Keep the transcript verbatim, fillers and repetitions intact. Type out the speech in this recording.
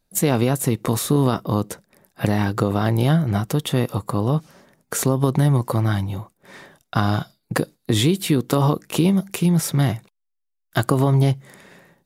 sa viacej posúva od reagovania na to, čo je okolo, k slobodnému konaniu a k žitiu toho, kým, kým sme. Ako vo mne